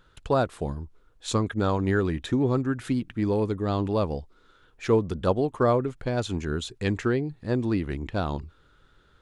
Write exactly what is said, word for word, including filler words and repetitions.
platform, sunk now nearly two hundred feet below the ground level, showed the double crowd of passengers entering and leaving town.